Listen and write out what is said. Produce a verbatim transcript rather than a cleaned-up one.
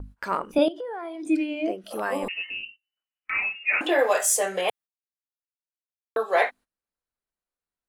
com. Thank you, I M D B. Thank you, I M D B. I wonder what Samantha